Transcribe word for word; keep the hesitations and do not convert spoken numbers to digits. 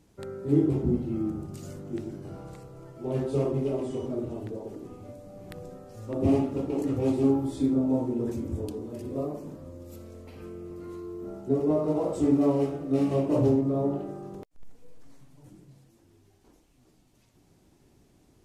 Ini berpuji Majabila Sokan Handal Abang Ketuk Bozo Sinama Bila People Naila Nama Kawak Sunau Nama Kahunau